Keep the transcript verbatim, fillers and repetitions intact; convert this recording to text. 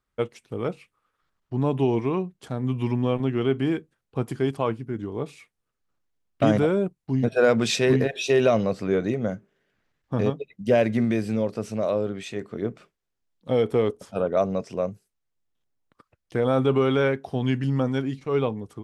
kütleler. Buna doğru kendi durumlarına göre bir patikayı takip ediyorlar. Bir Aynen. de bu, Mesela bu bu şey hep şeyle anlatılıyor değil mi? Hı Ee, hı. Gergin bezin ortasına ağır bir şey koyup Evet, evet. atarak anlatılan. Genelde böyle konuyu bilmeyenlere ilk öyle anlatılır.